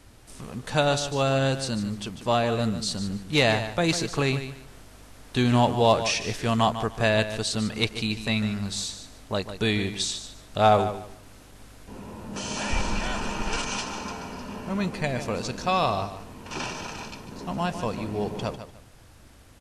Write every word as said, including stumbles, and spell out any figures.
curse words and violence, and yeah, basically do not watch if you're not prepared for some icky things like boobs. Oh. I mean, careful, it's a car. It's not my fault you walked up